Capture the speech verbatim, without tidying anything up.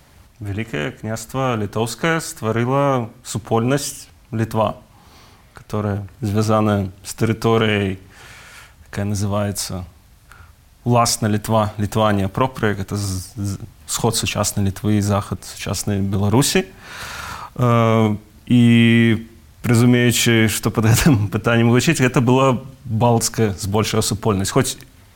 Великое княжество Литовское створило супольность Литва, которая связана с территорией, какая называется властна Литва, Литвания проприя, это сход сучасной Литвы и заход сучасной Беларуси. И розуміючи, що під цим питанням вивчити, це була балтська збільшова супольність. Хоч